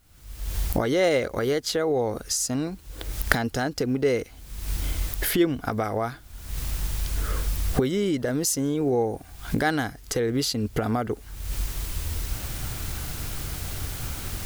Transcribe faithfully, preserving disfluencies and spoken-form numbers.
Ɔyɛ ɔyɛ kyerɛ wɔ sen kantanta mu dɛ film abawa. Wɔyi dame sen wɔ Ghana television pramado.